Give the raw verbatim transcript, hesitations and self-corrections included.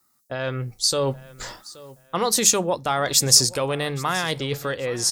Um, so, I'm not too sure what direction this is going in. My idea for it is,